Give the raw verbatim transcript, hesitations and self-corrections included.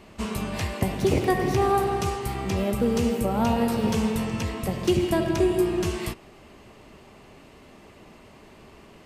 Таких, как я, не бывает, таких, как ты.